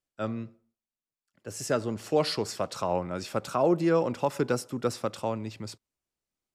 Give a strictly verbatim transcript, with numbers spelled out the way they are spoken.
ähm, das ist ja so ein Vorschussvertrauen. Also ich vertraue dir und hoffe, dass du das Vertrauen nicht missbrauchst.